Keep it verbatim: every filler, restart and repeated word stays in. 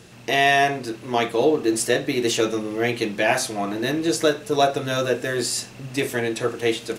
And my goal would instead be to show them the Rankin Bass one, and then just let to let them know that there's different interpretations of